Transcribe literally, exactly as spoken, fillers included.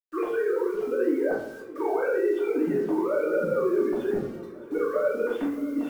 Los héroes de la liga, como era hecho de yeso, la verdad, yo qué sé. Pero la verdad sí,